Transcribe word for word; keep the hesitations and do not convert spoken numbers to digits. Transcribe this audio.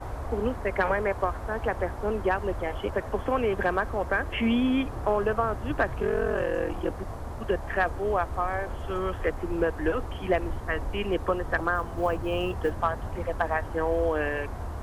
Pour nous, c'était quand même important que la personne garde le cachet. Fait que pour ça, on est vraiment contents. Puis, on l'a vendu parce que euh, il y a beaucoup de travaux à faire sur cet immeuble-là. Puis, la municipalité n'est pas nécessairement en moyen de faire toutes les réparations euh,